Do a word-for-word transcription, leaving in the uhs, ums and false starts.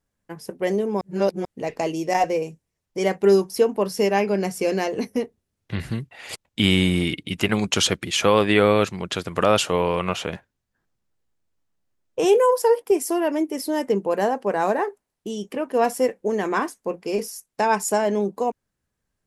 Nos sorprende un montón, ¿no? La calidad de, de la producción por ser algo nacional. Ujú. Y, y tiene muchos episodios, muchas temporadas o no sé. Eh, no, sabes que solamente es una temporada por ahora y creo que va a ser una más porque es- está basada en un cómic.